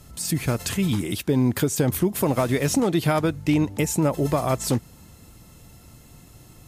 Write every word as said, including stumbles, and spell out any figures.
Psychiatrie. Ich bin Christian Pflug von Radio Essen und ich habe den Essener Oberarzt und